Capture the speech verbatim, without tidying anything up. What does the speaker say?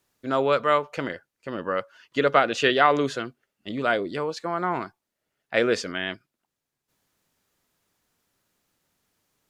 You know what, bro? Come here. Come here, bro. Get up out the chair. Y'all loose him. And you like, yo, what's going on? Hey, listen, man.